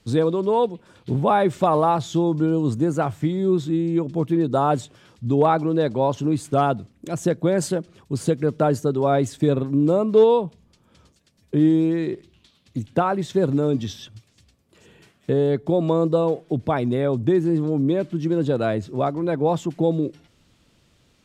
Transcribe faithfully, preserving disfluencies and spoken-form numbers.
Zema do Novo vai falar sobre os desafios e oportunidades do agronegócio no estado. Na sequência, os secretários estaduais Fernando e, e Thales Fernandes eh, comandam o painel Desenvolvimento de Minas Gerais. O agronegócio como